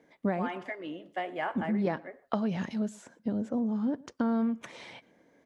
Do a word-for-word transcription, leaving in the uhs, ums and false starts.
Right. Wine for me, but yeah, I remember. Yeah. Oh yeah, it was it was a lot. Um